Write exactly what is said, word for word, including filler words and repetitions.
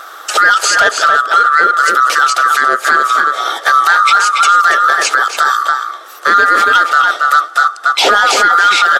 Step